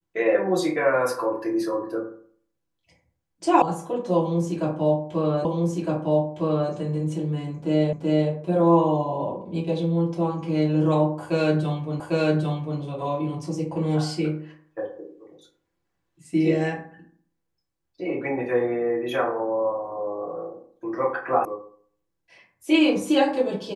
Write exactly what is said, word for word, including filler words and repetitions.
Che musica ascolti di solito? Ciao, ascolto musica pop, musica pop tendenzialmente, te- però mi piace molto anche il rock, John Bon, John Bon Jovi, non so se Ah, conosci. certo che conosco. Sì, Sì, eh. sì, quindi sei, diciamo, sul rock classico. Sì, sì, anche perché